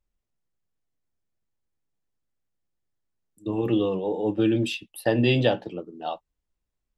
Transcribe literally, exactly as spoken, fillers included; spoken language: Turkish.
Doğru doğru. O, o bölüm şi- sen deyince hatırladım ya.